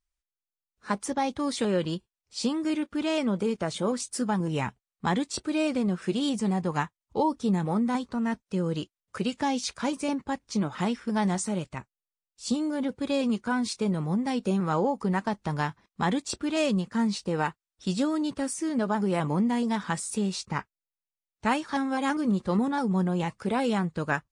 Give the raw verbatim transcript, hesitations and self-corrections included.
発売当初よりシングルプレイのデータ消失バグやマルチプレイでのフリーズなどが大きな問題となっており、繰り返し改善パッチの配布がなされた。シングルプレイに関しての問題点は多くなかったが、マルチプレイに関しては非常に多数のバグや問題が発生した。大半はラグに伴うものやクライアントが